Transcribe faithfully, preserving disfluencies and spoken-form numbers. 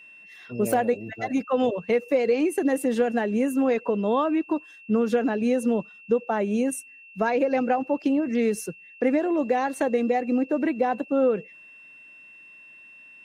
O é, Sardenberg então... como referência nesse jornalismo econômico, no jornalismo do país, vai relembrar um pouquinho disso. Em primeiro lugar, Sardenberg, muito obrigada por